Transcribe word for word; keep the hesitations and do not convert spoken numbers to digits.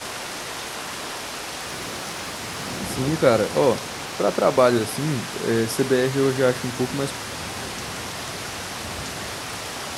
Sim, cara. Ó, pra trabalho assim, é, C B R eu já acho um pouco mais